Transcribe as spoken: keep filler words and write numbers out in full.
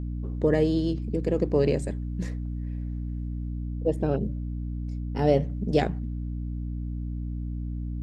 Por ahí yo creo que podría ser. Pero está bueno. A ver, ya.